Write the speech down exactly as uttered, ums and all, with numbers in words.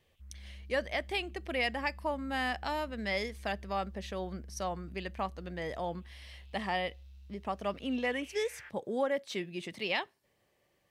Jag, jag tänkte på det, det här kom över mig för att det var en person som ville prata med mig om det här vi pratade om inledningsvis på året tjugo tjugotre.